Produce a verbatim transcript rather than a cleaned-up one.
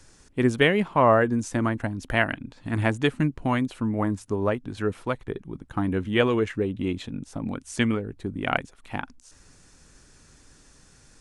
It is very hard and semi-transparent, and has different points from whence the light is reflected with a kind of yellowish radiation somewhat similar to the eyes of cats.